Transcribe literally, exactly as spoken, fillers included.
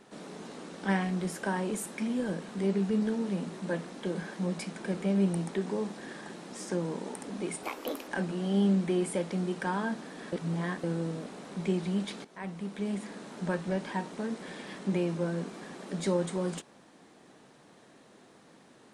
and the sky is clear, there will be no rain, but uh, wo chit karte hain, we need to go. So they started again, they sat in the car, uh, they reached at the place, but what happened, they were George was